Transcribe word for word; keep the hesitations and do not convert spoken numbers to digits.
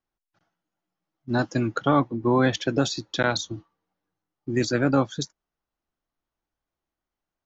"Na ten krok było jeszcze dosyć czasu, gdyż zawiadał wszystkim."